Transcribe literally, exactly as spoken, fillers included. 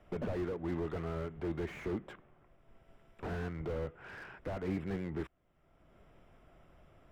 the day that we were going to do this shoot, and uh, that evening before